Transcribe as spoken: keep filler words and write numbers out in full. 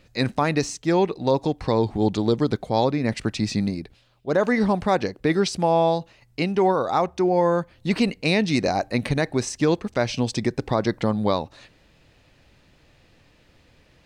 and find a skilled local pro who will deliver the quality and expertise you need. Whatever your home project, big or small, indoor or outdoor, you can Angie that and connect with skilled professionals to get the project done well.